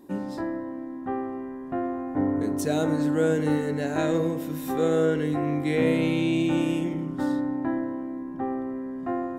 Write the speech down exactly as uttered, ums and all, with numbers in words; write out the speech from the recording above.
The time is running out for fun and games.